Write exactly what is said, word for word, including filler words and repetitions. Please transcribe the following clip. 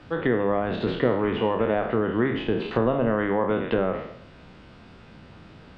circularized Discovery's orbit after it reached its preliminary orbit uh,